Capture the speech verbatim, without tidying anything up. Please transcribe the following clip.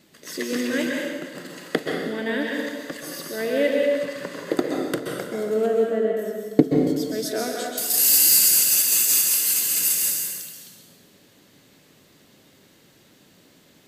So you might want to spray it with a little bit of spray starch.